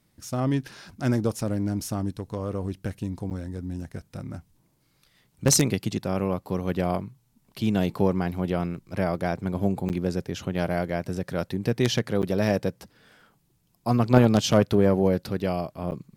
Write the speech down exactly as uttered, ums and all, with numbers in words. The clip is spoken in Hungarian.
számít. Ennek dacára én nem számítok arra, hogy Peking komoly engedményeket tenne. Beszéljünk egy kicsit arról akkor, hogy a kínai kormány hogyan reagált, meg a hongkongi vezetés hogyan reagált ezekre a tüntetésekre. Ugye lehetett, annak nagyon nagy sajtója volt, hogy a, a